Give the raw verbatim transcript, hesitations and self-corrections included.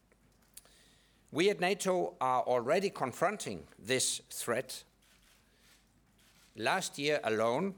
We at NATO are already confronting this threat. Last year alone,